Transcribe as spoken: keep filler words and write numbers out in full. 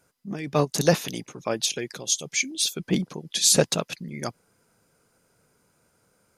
Mobile telephony provides low-cost options for people to set up new